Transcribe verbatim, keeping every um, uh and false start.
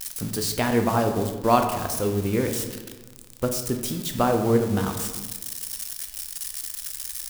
and to scatter Bibles broadcast over the earth, but to teach by word of mouth.